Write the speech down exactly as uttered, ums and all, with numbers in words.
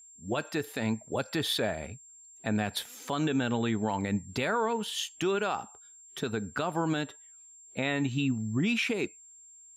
what to think, what to say, and that's fundamentally wrong. And Darrow stood up to the government, and he reshaped